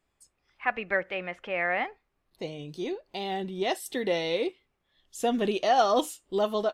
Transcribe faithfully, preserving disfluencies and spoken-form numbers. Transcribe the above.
Happy birthday, Miss Karen. Thank you. And yesterday, somebody else leveled up